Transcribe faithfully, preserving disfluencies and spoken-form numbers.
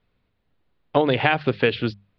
only half the fish was